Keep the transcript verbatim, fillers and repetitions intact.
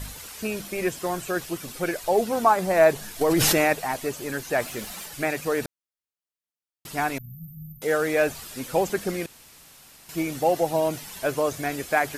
fifteen feet of storm surge, which would put it over my head where we stand at this intersection. Mandatory county areas, the coastal community, mobile homes, as well as manufactured